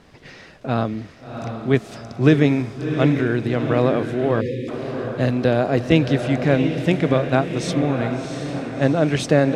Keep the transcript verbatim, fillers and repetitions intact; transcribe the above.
um, with living under the umbrella of war. And uh, I think if you can think about that this morning and understand